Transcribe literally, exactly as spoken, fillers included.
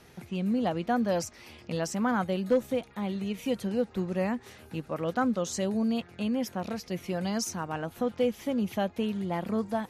cien mil habitantes en la semana del doce al dieciocho de octubre y por lo tanto se une en estas restricciones a Balazote, Cenizate, La Roda